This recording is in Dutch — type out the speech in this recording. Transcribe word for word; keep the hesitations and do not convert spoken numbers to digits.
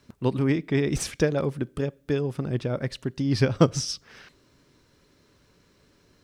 Lot Louis, kun je iets vertellen over de PrEP-pil vanuit jouw expertise als